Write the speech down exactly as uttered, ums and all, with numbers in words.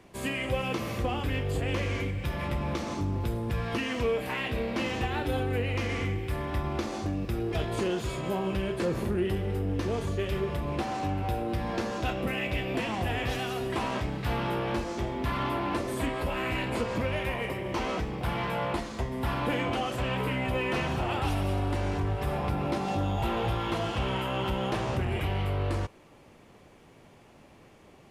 See what fun it takes. You were hiding in ivory. I just wanted to free your shame. I'm bringing me down. Too quiet to pray. It was a healing heart.